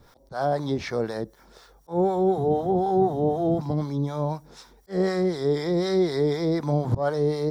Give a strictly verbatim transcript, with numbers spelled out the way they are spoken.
montagne Cholette. Oh, oh, oh, oh, mon mignon, et, et, et mon valet.